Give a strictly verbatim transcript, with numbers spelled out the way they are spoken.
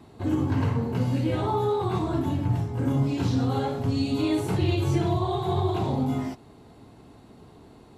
Руки жаркие сплетем.